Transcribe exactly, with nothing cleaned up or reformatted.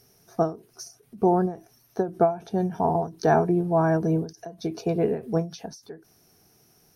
Ffoulkes, born at Theberton Hall, Doughty-Wylie was educated at Winchester.